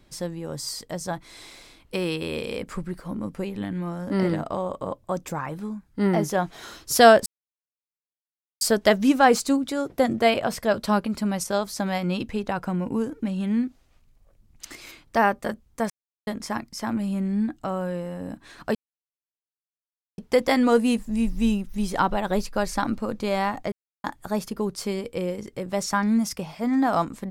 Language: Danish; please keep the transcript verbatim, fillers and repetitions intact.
så er vi også altså, øh, publikummet på en eller anden måde, mm. eller, og, og, og drivet. Mm. Altså, så, så da vi var i studiet den dag og skrev Talking to Myself, som er en E P, der kommer ud med hende, der, der, der den sang sammen med hende, og, øh, og det, den måde, vi, vi, vi, vi arbejder rigtig godt sammen på, det er, at jeg er rigtig god til, øh, hvad sangene skal handle om, for